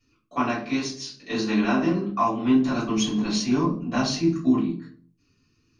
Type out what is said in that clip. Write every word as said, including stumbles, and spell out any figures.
Quan aquests es degraden, augmenta la concentració d'àcid úric.